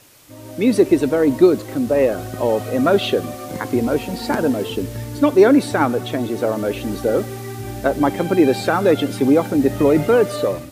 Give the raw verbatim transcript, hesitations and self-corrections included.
Music is a very good conveyor of emotion, happy emotion, sad emotion. It's not the only sound that changes our emotions though. At my company, The Sound Agency, we often deploy birdsong.